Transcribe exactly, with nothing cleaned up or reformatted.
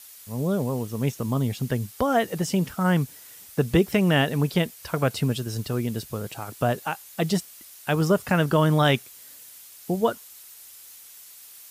well, it was a waste of money or something. But at the same time, the big thing that, and we can't talk about too much of this until we get into spoiler talk, but I, I just, I was left kind of going like, well, what,